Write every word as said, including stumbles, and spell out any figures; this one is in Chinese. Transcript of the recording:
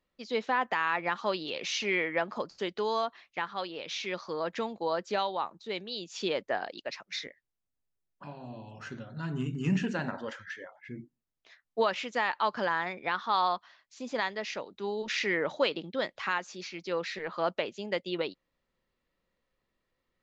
济最发达，然后也是人口最多，然后也是和中国交往最密切的一个城市。哦，是的，那您您是在哪座城市呀？是我是在奥克兰，然后新西兰的首都是惠灵顿，它其实就是和北京的地位